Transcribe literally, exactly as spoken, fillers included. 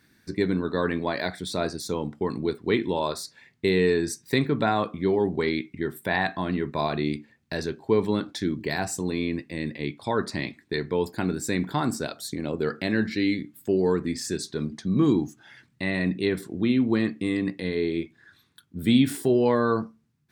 given regarding why exercise is so important with weight loss is think about your weight, your fat on your body as equivalent to gasoline in a car tank. They're both kind of the same concepts. You know, they're energy for the system to move. And if we went in a V four